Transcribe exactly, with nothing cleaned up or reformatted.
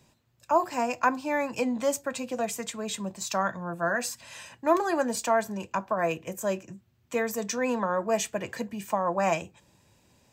Okay, I'm hearing in this particular situation with the star in reverse, normally when the star's in the upright, it's like there's a dream or a wish, but it could be far away.